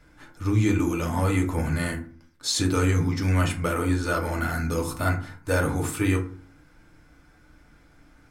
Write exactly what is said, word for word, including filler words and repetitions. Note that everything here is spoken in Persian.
روی لوله‌های کهنه صدای هجومش برای زبان انداختن در حفره